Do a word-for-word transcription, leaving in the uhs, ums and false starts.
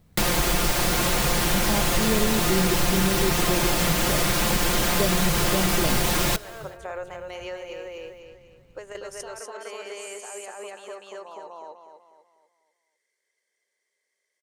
Encontraron en medio de, pues de los árboles, había comido como